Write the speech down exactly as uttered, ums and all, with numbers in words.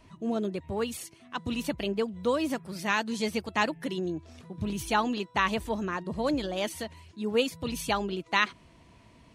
Um ano depois, a polícia prendeu dois acusados de executar o crime. O policial militar reformado Rony Lessa e o ex-policial militar